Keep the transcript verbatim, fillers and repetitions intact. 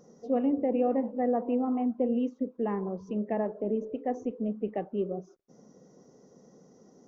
Suelo interior es relativamente liso y plano, sin características significativas.